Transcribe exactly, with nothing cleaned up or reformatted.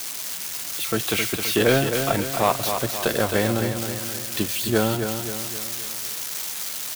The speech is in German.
Ich möchte speziell ein paar Aspekte erwähnen, die wir